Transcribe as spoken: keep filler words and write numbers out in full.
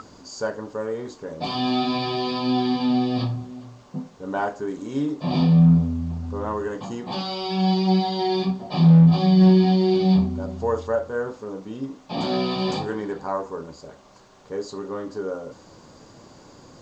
second fret A string. Then back to the E. So now we're going to keep that fourth fret there for the B. We're going to need a power chord in a sec. Okay, so we're going to the